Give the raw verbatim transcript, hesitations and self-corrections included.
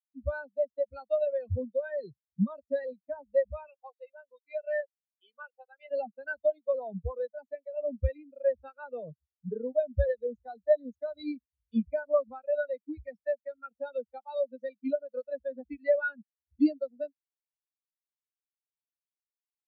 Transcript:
de este plató de Bel. Junto a él marcha el C A S de Bar, José Iván Gutiérrez, y marcha también el Astana, Toni Colón. Por detrás se han quedado un pelín rezagados Rubén Pérez de Euskaltel Euskadi y Carlos Barrera de Quick Step, que han marchado escapados desde el kilómetro trece, es decir, llevan ciento sesenta